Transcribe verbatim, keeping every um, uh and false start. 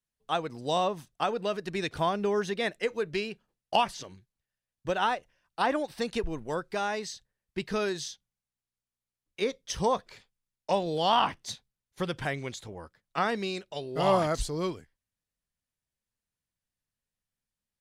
I would love I would love it to be the Condors again. It would be awesome. But I I don't think it would work, guys, because it took a lot for the Penguins to work. I mean, a lot. Oh, absolutely.